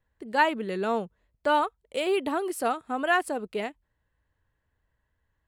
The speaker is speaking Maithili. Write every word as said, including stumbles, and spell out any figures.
गाबि लेलहुँ तँ एहि ढङ्ग सँ हमरासबकेँ